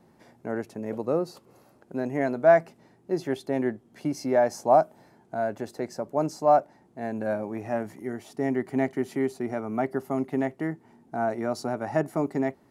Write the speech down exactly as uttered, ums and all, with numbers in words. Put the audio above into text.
in order to enable those. And then here on the back is your standard P C I slot. Uh, just takes up one slot, and uh, we have your standard connectors here. So you have a microphone connector. Uh, you also have a headphone connector.